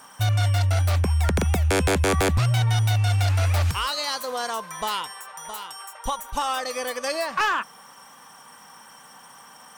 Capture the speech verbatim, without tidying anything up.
आ गया तुम्हारा बाप बाप फाड़ के रख देंगे।